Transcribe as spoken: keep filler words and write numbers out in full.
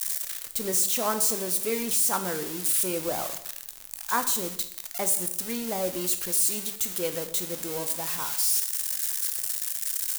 to Miss Chancellor's very summary farewell, uttered as the three ladies proceeded together to the door of the house.